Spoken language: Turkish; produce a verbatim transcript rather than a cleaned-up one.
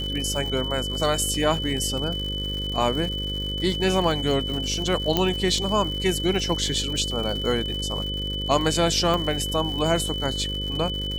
bir insan görmezdim. Mesela ben siyah bir insanı abi ilk ne zaman gördüğümü düşünce on on iki yaşında falan bir kez görünce çok şaşırmıştım herhalde, öyle diyeyim sana. Ama mesela şu an ben İstanbul'da her sokağa çıktığımda